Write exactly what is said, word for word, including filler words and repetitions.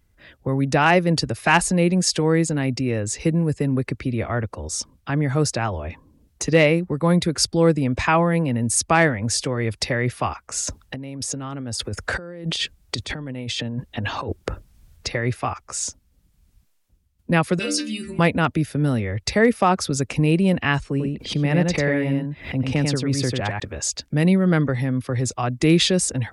where we dive into the fascinating stories and ideas hidden within Wikipedia articles. I'm your host, Alloy. Today, we're going to explore the empowering and inspiring story of Terry Fox, a name synonymous with courage, determination, and hope. Terry Fox. Now, for those of you who might not be familiar, Terry Fox was a Canadian athlete, humanitarian, and, and cancer, cancer research activist. Many remember him for his audacious and